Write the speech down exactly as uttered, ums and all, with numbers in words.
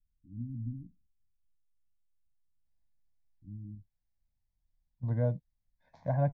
بجد؟ احنا